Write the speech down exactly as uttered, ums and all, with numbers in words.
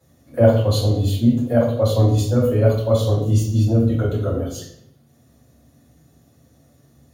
R trois cent dix-huit, R trois cent dix-neuf et R trois cent dix-dix-neuf du Code de commerce.